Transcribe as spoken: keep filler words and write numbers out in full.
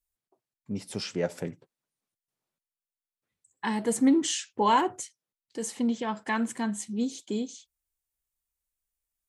nicht so schwer fällt. Das mit dem Sport, das finde ich auch ganz, ganz wichtig.